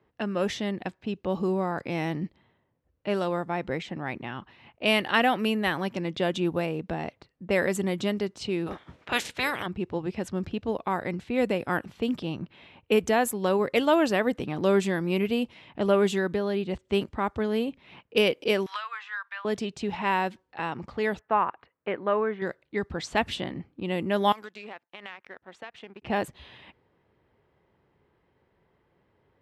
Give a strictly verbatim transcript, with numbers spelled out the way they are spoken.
emotion of people who are in a lower vibration right now. And I don't mean that like in a judgy way, but there is an agenda to push fear on people, because when people are in fear, they aren't thinking. It does lower, it lowers everything. It lowers your immunity. It lowers your ability to think properly. It it lowers your ability to have um, clear thought. It lowers your, your perception. You know, no longer do you have inaccurate perception, because